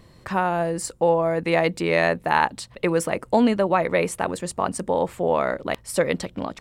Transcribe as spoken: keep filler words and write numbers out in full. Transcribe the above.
cause, or the idea that it was like only the white race that was responsible for like certain technological